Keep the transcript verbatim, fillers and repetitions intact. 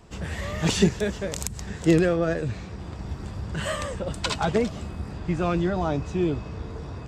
You know what? I think he's on your line too.